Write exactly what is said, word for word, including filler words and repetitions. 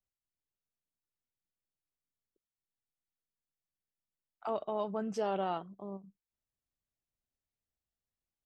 어, 어, 뭔지 알아. 어,